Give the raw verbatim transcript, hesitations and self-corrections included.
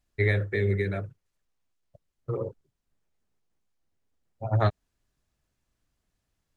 घर पे वगैरह। तो हाँ हाँ।